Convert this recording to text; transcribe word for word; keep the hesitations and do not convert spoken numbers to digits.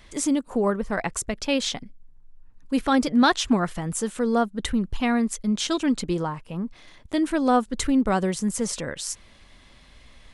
is in accord with our expectation. We find it much more offensive for love between parents and children to be lacking than for love between brothers and sisters.